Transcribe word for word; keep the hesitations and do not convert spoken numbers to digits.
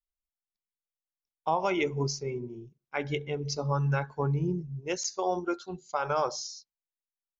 آقای حسینی اگه امتحان نکنین نصف عمرتون فناست